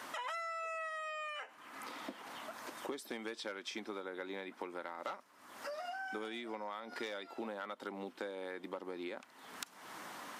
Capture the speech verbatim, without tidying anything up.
Questo invece è il recinto delle galline di Polverara, dove vivono anche alcune anatre mute di Barberia.